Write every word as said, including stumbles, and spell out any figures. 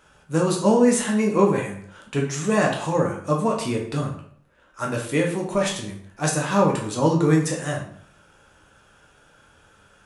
There was always hanging over him the dread horror of what he had done, and the fearful questioning as to how it was all going to end.